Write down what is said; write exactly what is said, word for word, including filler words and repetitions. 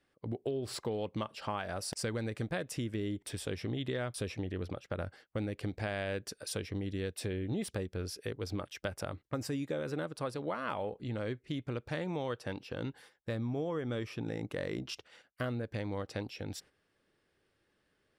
all scored much higher. So when they compared T V to social media, social media was much better. When they compared social media to newspapers, it was much better. And so you go as an advertiser, wow, you know, people are paying more attention, they're more emotionally engaged, and they're paying more attention.